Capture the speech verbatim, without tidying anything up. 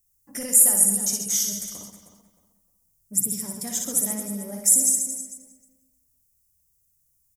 K sa zničí všetko. Vzdychal ťažko zranený Lexis